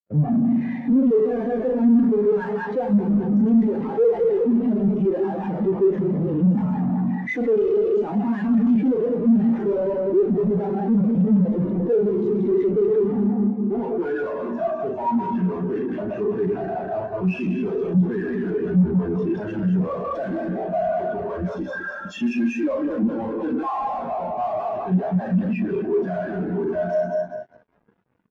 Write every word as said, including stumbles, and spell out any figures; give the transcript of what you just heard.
你觉得在这方面对来这样的环境者未来的运营问题的安排都会出什么影响？是对强化他们地区的稳定来说，也不知道他们稳定的这种对位其实是对对的。如果关于老人家不方便这个会传授对谈，然后他们是一个总对人的人际关系，它是一个战略伙伴合作关系，其实需要更多更大的、更大的、更加带进去的国家这个国家。